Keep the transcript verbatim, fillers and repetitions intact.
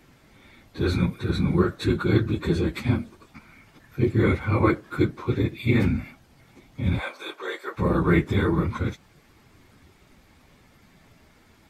Doesn't doesn't work too good because I can't figure out how I could put it in and have the breaker bar right there where I'm touching.